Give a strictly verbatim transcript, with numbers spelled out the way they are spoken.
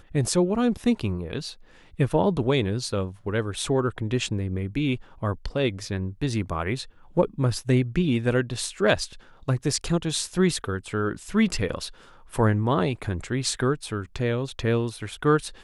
And so what I'm thinking is, if all duennas, of whatever sort or condition they may be, are plagues and busybodies, what must they be that are distressed, like this Countess Three-Skirts or Three-Tails? For in my country, skirts or tails, tails or skirts,